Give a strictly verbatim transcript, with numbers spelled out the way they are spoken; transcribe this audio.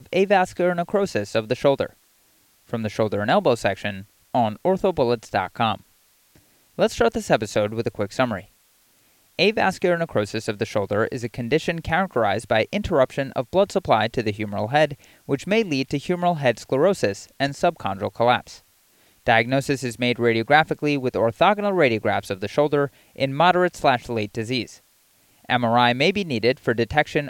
avascular necrosis of the shoulder, from the shoulder and elbow section on ortho bullets dot com. Let's start this episode with a quick summary. Avascular necrosis of the shoulder is a condition characterized by interruption of blood supply to the humeral head, which may lead to humeral head sclerosis and subchondral collapse. Diagnosis is made radiographically with orthogonal radiographs of the shoulder in moderate slash late disease. M R I may be needed for detection